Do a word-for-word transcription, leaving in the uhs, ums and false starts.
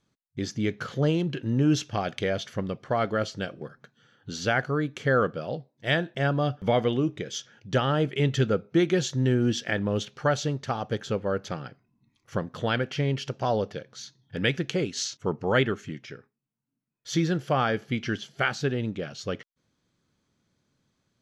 is the acclaimed news podcast from the Progress Network. Zachary Karabell and Emma Varvaloucas dive into the biggest news and most pressing topics of our time, from climate change to politics, and make the case for a brighter future. Season five features fascinating guests like